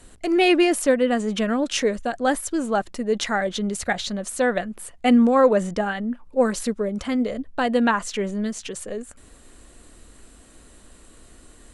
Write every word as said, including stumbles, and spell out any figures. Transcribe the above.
It may be asserted as a general truth that less was left to the charge and discretion of servants, and more was done, or superintended, by the masters and mistresses.